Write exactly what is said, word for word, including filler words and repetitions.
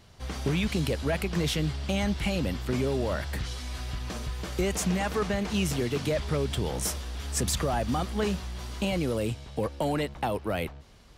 where you can get recognition and payment for your work. It's never been easier to get Pro Tools. Subscribe monthly, annually, or own it outright.